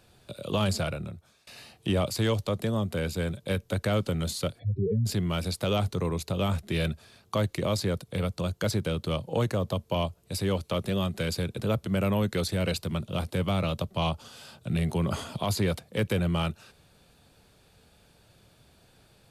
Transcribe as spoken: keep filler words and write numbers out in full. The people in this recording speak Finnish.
lainsäädännön. Ja se johtaa tilanteeseen, että käytännössä heti ensimmäisestä lähtöruudusta lähtien kaikki asiat eivät ole käsiteltyä oikealla tapaa, ja se johtaa tilanteeseen, että läpi meidän oikeusjärjestelmän lähtee väärällä tapaa niin kuin asiat etenemään.